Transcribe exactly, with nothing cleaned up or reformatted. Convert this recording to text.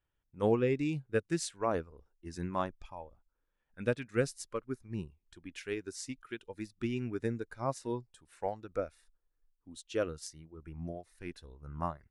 Know, lady, that this rival is in my power, and that it rests but with me to betray the secret of his being within the castle to Front de Bœuf, whose jealousy will be more fatal than mine.